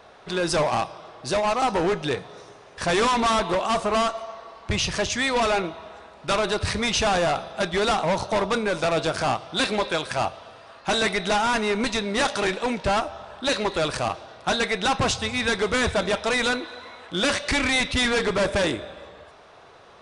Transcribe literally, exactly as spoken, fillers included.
لزوعة زوعة رابة ودلة خيومة جو أثرة بيش خشوي ولا درجة خميشايا أديو لا هو قربنا لدرجة خا لغمط الخا هلا قد لاني مجد ميقري الأمتا لغمط الخا هلا قد لا بشتي إذا قبيثة بيقريلا لغ كريتي وقبثي